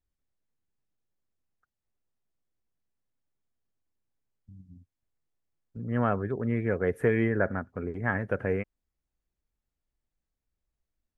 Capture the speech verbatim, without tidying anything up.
Nhưng mà ví dụ như kiểu cái series Lật Mặt của Lý Hải ấy, tớ thấy